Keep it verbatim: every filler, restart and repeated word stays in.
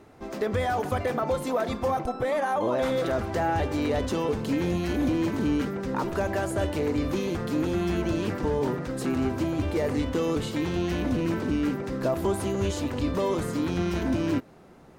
Tembea ufate mabosi walipo wakupera ule. Mtafutaji achoki, amka kasa keridhiki lipo, siridhiki azitoshi, kafosi wishi kibosi.